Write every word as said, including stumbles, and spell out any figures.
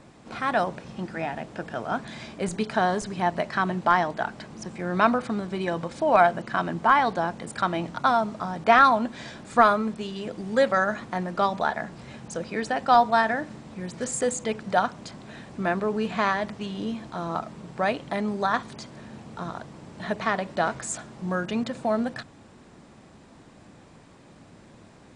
hepatopancreatic papilla is because we have that common bile duct. So if you remember from the video before, the common bile duct is coming um, uh, down from the liver and the gallbladder. So here's that gallbladder, here's the cystic duct. Remember we had the uh, right and left uh, hepatic ducts merging to form the